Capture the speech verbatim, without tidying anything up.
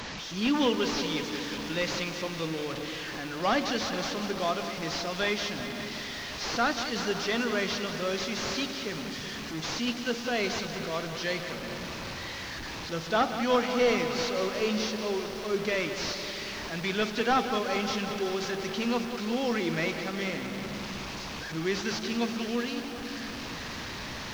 he will receive blessing from the Lord and righteousness from the God of his salvation. Such is the generation of those who seek him, who seek the face of the God of Jacob. Lift up your heads, O ancient, O, o gates, and be lifted up, O ancient doors, that the King of glory may come in. Who is this King of glory?